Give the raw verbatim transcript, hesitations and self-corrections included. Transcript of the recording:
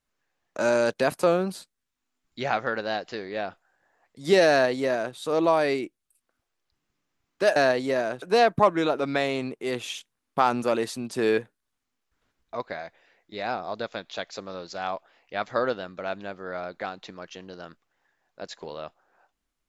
Uh, Deftones. Yeah, I've heard of that too. Yeah. Yeah, yeah. So like, they're yeah, they're probably like the main-ish bands I listen to. Okay. Yeah, I'll definitely check some of those out. Yeah, I've heard of them, but I've never uh, gotten too much into them. That's cool though.